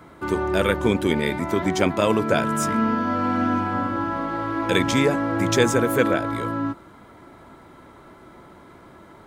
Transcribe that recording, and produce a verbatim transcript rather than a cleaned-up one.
Al racconto inedito di Giampaolo Tarzi. Regia di Cesare Ferrario.